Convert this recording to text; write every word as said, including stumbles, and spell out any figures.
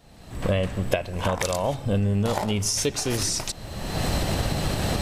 That didn't help at all. And then that needs sixes.